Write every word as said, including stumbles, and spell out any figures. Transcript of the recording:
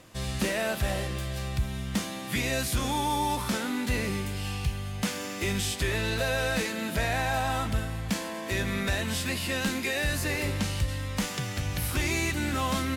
der Welt. Wir suchen dich in Stille, in Wärme, im menschlichen Gesicht. Frieden und